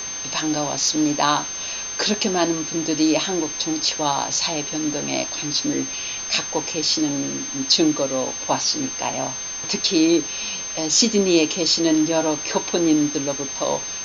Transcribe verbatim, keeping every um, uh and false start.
반가웠습니다. 그렇게 많은 분들이 한국 정치와 사회 변동에 관심을 갖고 계시는 증거로 보았으니까요. 특히 시드니에 계시는 여러 교포님들로부터